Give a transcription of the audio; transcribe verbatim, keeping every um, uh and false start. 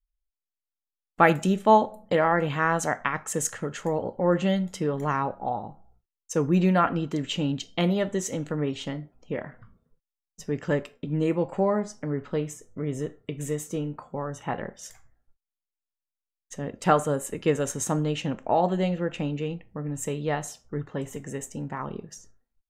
By default, it already has our access control origin to allow all. So we do not need to change any of this information here. So we click Enable Cores and replace existing cores headers. So it tells us, it gives us a summation of all the things we're changing. We're going to say yes, replace existing values.